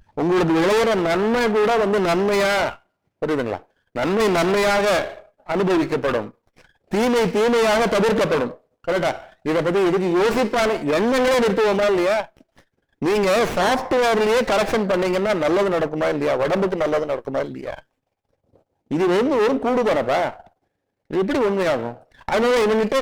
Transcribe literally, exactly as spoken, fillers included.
உங்களுக்கு விளையிற நன்மை கூட வந்து நன்மையா புரியுதுங்களா? நன்மை நன்மையாக அனுபவிக்கப்படும், தீமை தீமையாக தவிர்க்கப்படும். கரெக்டா? இதை பத்தி இதுக்கு யோசிப்பான எண்ணங்களே நிறுத்துவோமா இல்லையா? நீங்க சாப்ட்வேர்லயே கரெக்ஷன் பண்ணீங்கன்னா நல்லது நடக்குமா இல்லையா? உடம்புக்கு நல்லது நடக்குமா இல்லையா? இது வந்து ஒரு கூடு தானப்பா, இது எப்படி உண்மையாகும்? அதனால இவங்கிட்ட